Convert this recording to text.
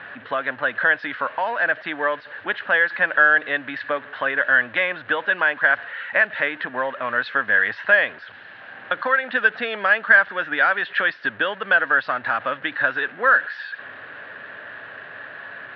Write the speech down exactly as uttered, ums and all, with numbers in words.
plug-and-play currency for all N F T worlds, which players can earn in bespoke play-to-earn games built in Minecraft and pay to world owners for various things. According to the team, Minecraft was the obvious choice to build the metaverse on top of because it works.